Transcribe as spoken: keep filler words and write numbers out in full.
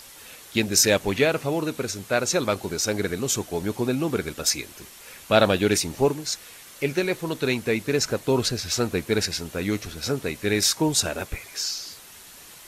Quien desea apoyar, favor de presentarse al Banco de Sangre del Nosocomio con el nombre del paciente. Para mayores informes, el teléfono treinta y tres catorce sesenta y tres sesenta y ocho sesenta y tres con Sara Pérez.